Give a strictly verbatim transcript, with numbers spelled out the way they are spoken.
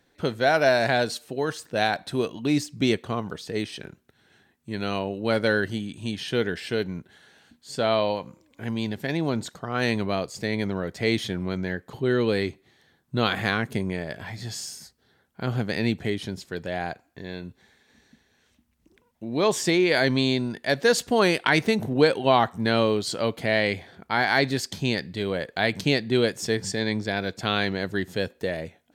Pivetta has forced that to at least be a conversation, you know, whether he, he should or shouldn't. So, I mean, if anyone's crying about staying in the rotation when they're clearly not hacking it, I just, I don't have any patience for that. And we'll see. I mean, at this point, I think Whitlock knows, okay, I, I just can't do it. I can't do it six innings at a time every fifth day.